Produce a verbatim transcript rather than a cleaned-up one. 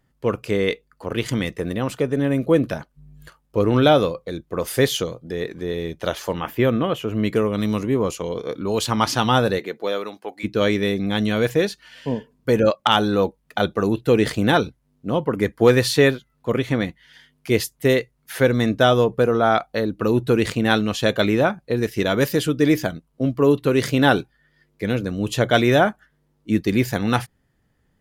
porque, corrígeme, tendríamos que tener en cuenta, por un lado, el proceso de, de transformación, ¿no? Esos microorganismos vivos, o luego esa masa madre que puede haber un poquito ahí de engaño a veces, mm. pero a lo, al producto original, ¿no? Porque puede ser, corrígeme, que esté fermentado, pero la, el producto original no sea calidad. Es decir, a veces utilizan un producto original que no es de mucha calidad y utilizan una